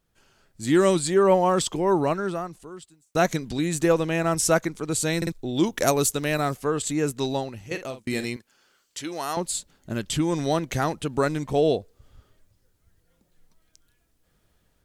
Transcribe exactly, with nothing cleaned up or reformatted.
zero zero our score. Runners on first and second. Bleasdale the man on second for the Saints. Luke Ellis the man on first. He has the lone hit of the inning. Two outs and a two and one count to Brendan Cole.